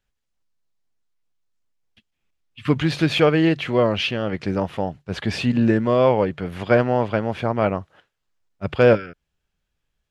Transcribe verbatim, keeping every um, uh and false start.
Il faut plus le surveiller, tu vois, un chien avec les enfants. Parce que s'il les mord, ils peuvent vraiment, vraiment faire mal, hein. Après, euh,